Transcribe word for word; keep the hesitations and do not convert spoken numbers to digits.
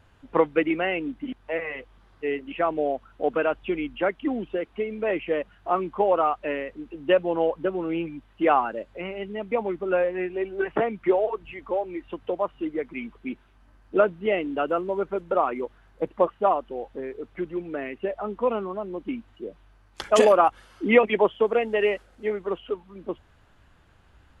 provvedimenti e eh, diciamo operazioni già chiuse che invece ancora eh, devono, devono iniziare, e ne abbiamo l'esempio oggi con il sottopasso di Via Crispi. L'azienda dal nove febbraio è passato eh, più di un mese, ancora non ha notizie. Allora io mi posso prendere io mi posso, mi posso